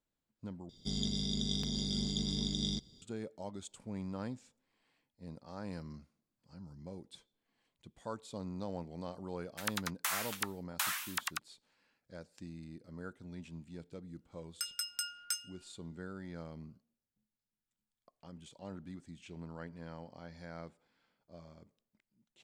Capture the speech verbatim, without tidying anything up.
number Thursday, August twenty-ninth, and I am I'm remote. To parts unknown, well, not really. I am in Attleboro, Massachusetts, at the American Legion V F W post with some very. Um, I'm just honored to be with these gentlemen right now. I have uh,